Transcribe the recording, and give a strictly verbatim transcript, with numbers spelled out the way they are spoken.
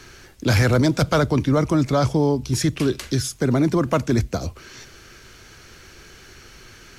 las herramientas para continuar con el trabajo que, insisto, es permanente por parte del Estado.